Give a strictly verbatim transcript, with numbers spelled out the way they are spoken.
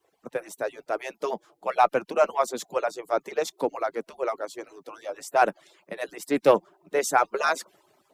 de este ayuntamiento con la apertura de nuevas escuelas infantiles como la que tuve la ocasión el otro día de estar en el distrito de San Blas.